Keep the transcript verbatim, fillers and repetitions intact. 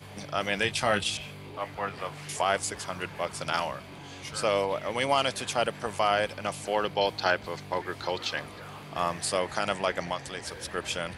I mean, they charge upwards of five, six hundred bucks an hour. Sure. So and we wanted to try to provide an affordable type of poker coaching. Um, so kind of like a monthly subscription.